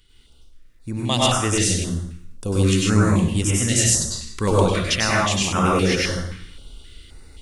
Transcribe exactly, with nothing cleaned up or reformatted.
You must visit him, though he is ruined, he is innocent, broke a challenge from the